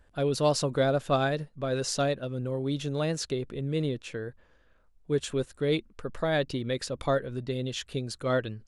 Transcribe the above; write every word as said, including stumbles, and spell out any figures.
I was also gratified by the sight of a Norwegian landscape in miniature, which with great propriety makes a part of the Danish king's garden.